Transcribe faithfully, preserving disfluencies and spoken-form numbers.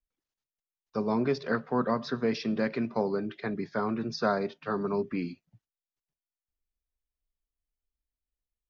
The longest airport observation deck in Poland can be found inside Terminal B.